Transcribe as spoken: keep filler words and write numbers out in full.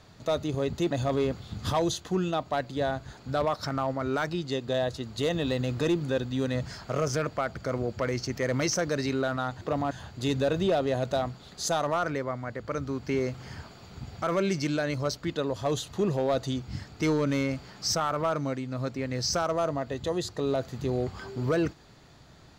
થતી હોય તે હવે હાઉસફુલના પાટિયા દવાખાનાઓમાં લાગી ગયા છે, જેને લઈને ગરીબ દર્દીઓને રઝળપાટ કરવો પડે છે। ત્યારે મહીસાગર જિલ્લાના પ્રમાણ જે દર્દી આવ્યા હતા સારવાર લેવા માટે, પરંતુ તે અરવલ્લી જિલ્લાની હોસ્પિટલો હાઉસફુલ હોવાથી તેઓને સારવાર મળી ન હતી અને સારવાર માટે ચોવીસ કલાકથી તેઓ વેલ